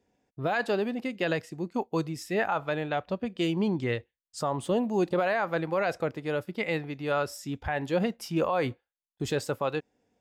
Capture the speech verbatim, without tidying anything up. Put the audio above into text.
و جالب اینه که گلکسی بوک اودیسه اولین لپتاپ گیمینگ سامسونگ بود که برای اولین بار از کارت گرافیک انویدیا سی پنجاه تی آی توش استفاده